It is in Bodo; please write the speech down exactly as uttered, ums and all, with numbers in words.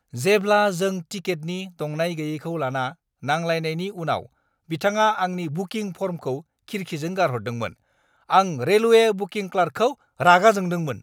जेब्ला जों टिकेटनि दंनाय-गैयैखौ लाना नांलायनायनि उनाव बिथाङा आंनि बुकिं फर्मखौ खिरखिजों गारहरदोंमोन, आं रेलवे बुकिं क्लार्कखौ रागा जोंदोंमोन!